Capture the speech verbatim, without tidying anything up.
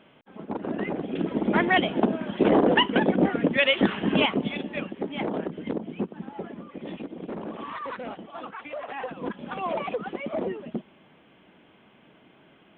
I'm ready. Ready? Yeah. Yeah. Oh.